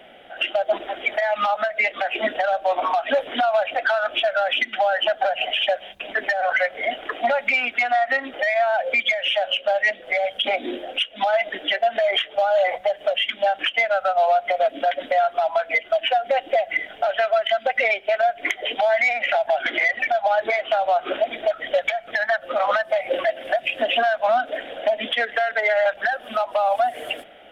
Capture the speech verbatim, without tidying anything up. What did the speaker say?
hizmetimizdeki beyanname diyetmesinin sebep olunması, savaşta karımşa karşı mübarize prosesi içerisinde devam ediyor. Buna qeydiyyələrin veya digər şəxslərin deyək ki, ictimai bütçədən və ictimai əhdət daşımayan müştərədən olan tərəflərin beyanname diyetməsi. Əlbəttə, Azərbaycanda qeydiyyələr maliyyə hesabatı verir və maliyyə hesabatını bizdə dövlət qurumuna təqdim edirlər. Müştərilər bunu təbii ki, özlər də yayardılar. Bundan bağlı